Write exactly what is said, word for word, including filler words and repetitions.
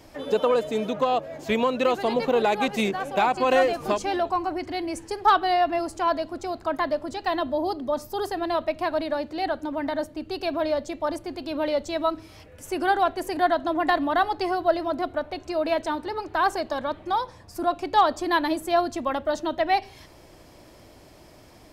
जिते सिंधुक श्रीमंदिर सम्मुखें लगी लोक भितर निश्चित भाव में उत्साह देखुचे उत्कंठा देखुचे कहीं बहुत वर्षर से अपेक्षा कर रही रत्नभंडार स्थिति किभली अच्छी परिस्थिति किभली अच्छी शीघ्र अतिशीघ्र रत्नभंडार मरामती हो बोली प्रत्येक ओडिया चाहूले सहित रत्न सुरक्षित अच्छी ना नहीं से हूँ बड़ प्रश्न। तेबे